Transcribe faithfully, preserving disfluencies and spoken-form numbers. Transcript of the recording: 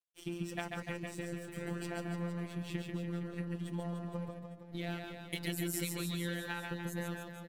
He's apprehensive towards having a relationship with her and his mom, but yeah, it doesn't seem like a year and a half now.